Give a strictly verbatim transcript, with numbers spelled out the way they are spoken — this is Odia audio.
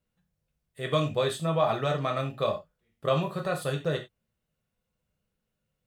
ଏବଂ ବୈଷ୍ଣବ ଆଲ୍ୱାରମାନଙ୍କ ପ୍ରମୁଖତା ସହିତ